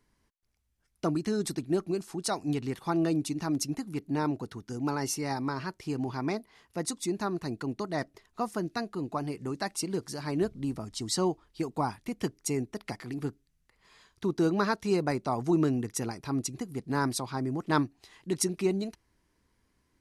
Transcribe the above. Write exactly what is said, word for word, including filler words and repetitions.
Tổng Bí thư Chủ tịch nước Nguyễn Phú Trọng nhiệt liệt hoan nghênh chuyến thăm chính thức Việt Nam của Thủ tướng Malaysia Mahathir Mohamad và chúc chuyến thăm thành công tốt đẹp, góp phần tăng cường quan hệ đối tác chiến lược giữa hai nước đi vào chiều sâu, hiệu quả, thiết thực trên tất cả các lĩnh vực. Thủ tướng Mahathir bày tỏ vui mừng được trở lại thăm chính thức Việt Nam sau hai mươi mốt năm, được chứng kiến những